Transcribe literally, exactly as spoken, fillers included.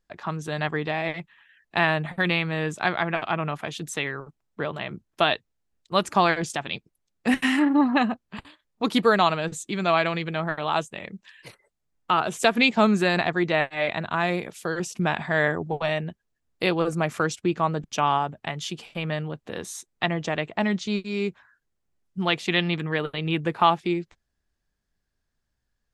that comes in every day. And her name is, I, I, don't, I don't know if I should say her real name, but let's call her Stephanie. We'll keep her anonymous, even though I don't even know her last name. Uh, Stephanie comes in every day, and I first met her when it was my first week on the job, and she came in with this energetic energy, like she didn't even really need the coffee.